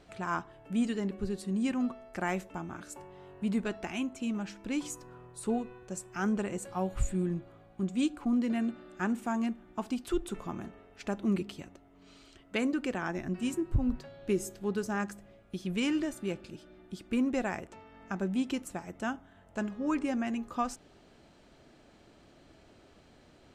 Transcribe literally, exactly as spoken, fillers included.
Klar, wie du deine Positionierung greifbar machst, wie du über dein Thema sprichst, so dass andere es auch fühlen und wie Kundinnen anfangen, auf dich zuzukommen, statt umgekehrt. Wenn du gerade an diesem Punkt bist, wo du sagst, ich will das wirklich, ich bin bereit, aber wie geht's weiter, dann hol dir meinen Kosten